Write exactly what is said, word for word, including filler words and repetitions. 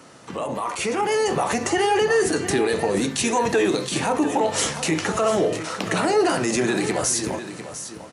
負けられない負けてられないですっていうね、この意気込みというか気迫、この結果からもうガンガンにじみ出てきますよ。